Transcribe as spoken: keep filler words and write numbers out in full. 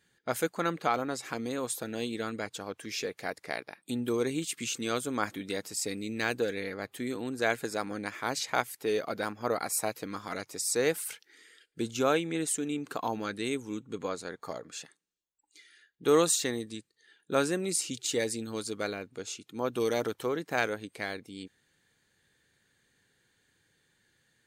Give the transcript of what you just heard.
و فکر کنم تا الان از همه استان‌های ایران بچه‌ها توی شرکت کردن. این دوره هیچ پیش نیاز و محدودیت سنی نداره و توی اون ظرف زمان هشت هفته آدم‌ها رو از سطح مهارت صفر به جایی میرسونیم که آماده ورود به بازار کار میشن. درست شنیدید. لازم نیست هیچی از این حوزه بلد باشید. ما دوره رو طوری طراحی کردیم